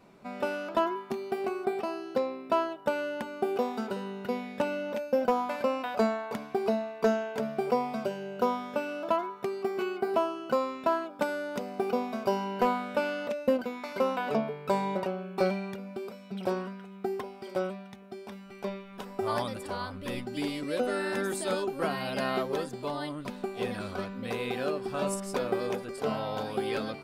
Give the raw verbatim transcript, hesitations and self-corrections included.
On the Tombigbee River, so bright I was born, in a hut made of husks of the tall yellow